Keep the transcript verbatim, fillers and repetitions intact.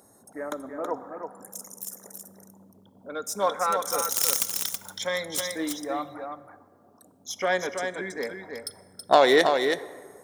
down in the middle. And it's not it's hard, not to, hard to change, change the um, um, strainer, strainer to do that. To do that. Oh yeah? Oh yeah.